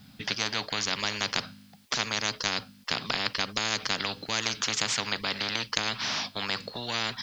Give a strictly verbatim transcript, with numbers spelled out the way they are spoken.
Ikaga kwa zamani na ka, kamera ka kabaya kabaya ka low quality, sasa umebadilika, umekuwa